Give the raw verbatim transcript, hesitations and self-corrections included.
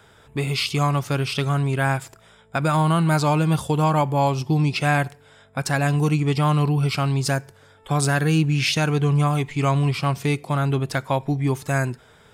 بهشتیان و فرشتگان می رفت و به آنان مظالم خدا را بازگو می کرد و تلنگری به جان و روحشان می زد تا ذره بیشتر به دنیای پیرامونشان فکر کنند و به تکاپو بیفتند